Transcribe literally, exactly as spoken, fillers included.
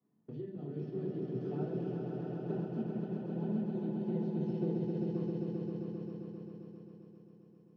Vient dans le choix des vitrages, particulièrement pour les pièces chaudes.